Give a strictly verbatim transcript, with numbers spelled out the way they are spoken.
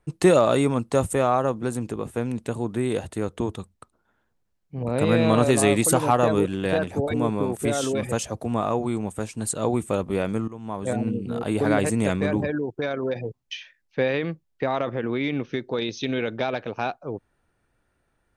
منطقة أي منطقة فيها عرب لازم تبقى فاهمني تاخد ايه احتياطاتك. ما كمان هي مناطق زي الع- دي كل صحراء، منطقة بال- فيها يعني الحكومة كويس ما وفيها فيش ما الوحش. فيهاش حكومة قوي وما فيهاش ناس قوي، فبيعملوا اللي هم عاوزين يعني اي حاجة كل عايزين حتة فيها يعملوه. الحلو وفيها الوحش، فاهم؟ في عرب حلوين وفي كويسين ويرجع لك الحق.